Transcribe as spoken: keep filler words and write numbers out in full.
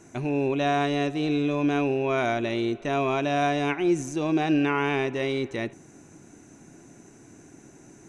إنه لا يذل من واليت ولا يعز من عاديت.